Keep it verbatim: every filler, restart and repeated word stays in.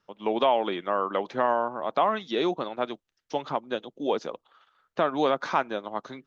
楼道里那儿聊天啊，当然也有可能他就装看不见就过去了。但是如果他看见的话，肯